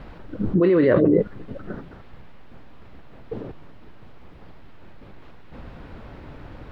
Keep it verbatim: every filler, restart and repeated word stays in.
बोलिए बोलिए आप बोलिए।